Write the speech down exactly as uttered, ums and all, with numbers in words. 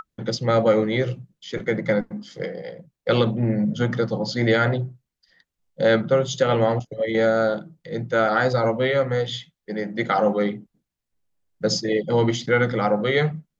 شركة اسمها بايونير. الشركة دي كانت في، يلا بدون ذكر تفاصيل يعني. آه، بتقعد تشتغل معاهم شوية. أنت عايز عربية، ماشي بنديك عربية، بس هو بيشتري لك العربية